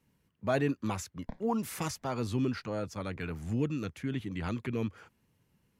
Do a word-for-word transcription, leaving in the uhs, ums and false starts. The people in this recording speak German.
bei den Masken. Unfassbare Summen Steuerzahlergelder wurden natürlich in die Hand genommen,